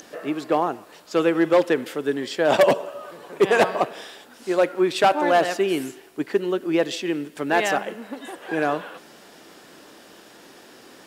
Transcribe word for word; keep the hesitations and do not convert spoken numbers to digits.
He was gone. So they rebuilt him for the new show. you know? You're like, we shot Poor the last lips. scene. We couldn't look, we had to shoot him from that yeah. side, you know?